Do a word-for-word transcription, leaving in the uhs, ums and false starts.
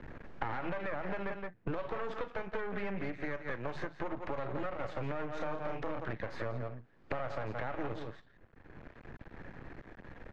Ándale, ándale. No conozco tanto Airbnb, fíjate. No sé, por, por alguna razón no he usado tanto la aplicación para San Carlos.